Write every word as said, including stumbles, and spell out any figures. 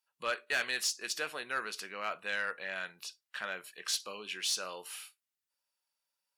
But yeah, I mean, it's it's definitely nervous to go out there and kind of expose yourself